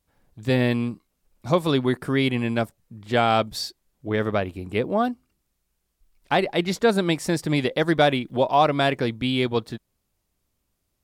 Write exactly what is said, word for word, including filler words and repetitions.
then hopefully we're creating enough jobs where everybody can get one. I, it just doesn't make sense to me that everybody will automatically be able to